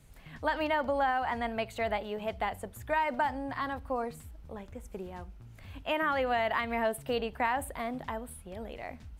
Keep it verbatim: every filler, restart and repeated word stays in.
Let me know below, and then make sure that you hit that subscribe button, and of course, like this video. In Hollywood, I'm your host, Katie Kraus, and I will see you later.